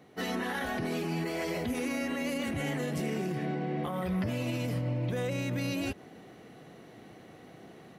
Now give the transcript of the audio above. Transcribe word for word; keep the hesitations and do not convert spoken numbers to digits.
And I needed healing energy on me, baby.